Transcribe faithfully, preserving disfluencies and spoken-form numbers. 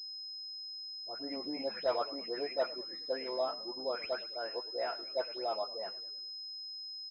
Badirudi neska bati debekatu zitzaiola burua estatua egotea ikaskela batean.